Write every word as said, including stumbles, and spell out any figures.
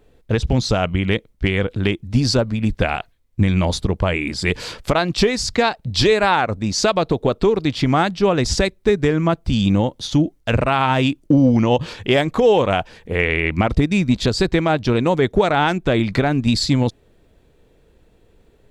responsabile per le disabilità nel nostro paese. Francesca Gerardi, sabato quattordici maggio alle sette del mattino su Rai uno. E ancora eh, martedì diciassette maggio alle nove e quaranta il grandissimo